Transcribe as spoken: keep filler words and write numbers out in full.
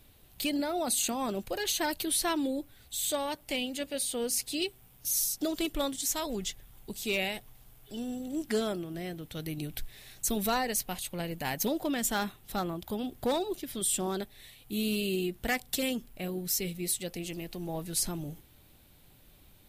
que não acionam por achar que o SAMU só atende a pessoas que não têm plano de saúde, o que é um engano, né, doutor Adenilton? São várias particularidades. Vamos começar falando como, como que funciona e para quem é o serviço de atendimento móvel SAMU.